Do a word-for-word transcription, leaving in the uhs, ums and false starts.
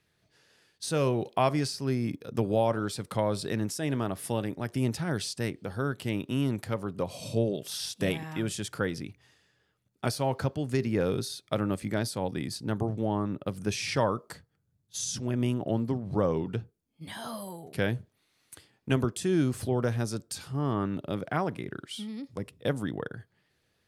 So obviously the waters have caused an insane amount of flooding, like the entire state. The Hurricane Ian covered the whole state. Yeah. It was just crazy. I saw a couple videos. I don't know if you guys saw these. Number one, of the shark swimming on the road. No. Okay. Number two, Florida has a ton of alligators, mm-hmm. like everywhere.